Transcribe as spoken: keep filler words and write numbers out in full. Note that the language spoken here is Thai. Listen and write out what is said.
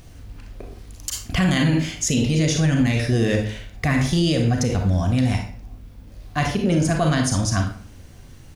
ถ้างั้นสิ่งที่จะช่วยน้องไนท์คือการที่มาเจอกับหมอนี่แหละอาทิตย์นึงสักประมาณ สองถึงสาม